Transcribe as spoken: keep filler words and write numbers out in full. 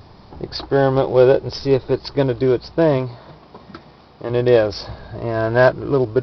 experiment with it and see if it's going to do its thing. And it is. And that little bit